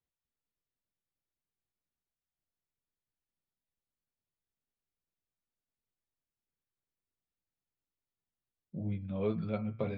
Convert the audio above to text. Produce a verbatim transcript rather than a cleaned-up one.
Uy, no, o sea, me parece